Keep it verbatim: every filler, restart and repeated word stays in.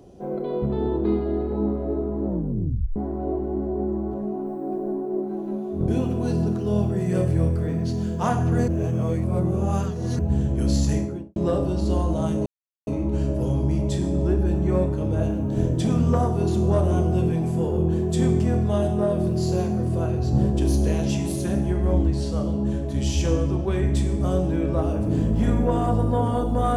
Built with the glory of your grace, I pray that all your eyes, your sacred love is all I need. For me to live in your command, to love is what I'm living for, to give my love and sacrifice, just as you sent your only Son to show the way to a new life. You are the Lord, my